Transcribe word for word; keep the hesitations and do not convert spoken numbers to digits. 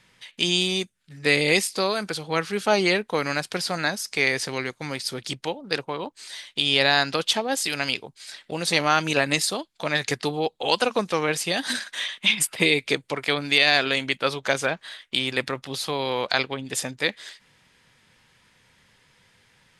Y de esto empezó a jugar Free Fire con unas personas que se volvió como su equipo del juego. Y eran dos chavas y un amigo. Uno se llamaba Milaneso, con el que tuvo otra controversia, este, que porque un día lo invitó a su casa y le propuso algo indecente.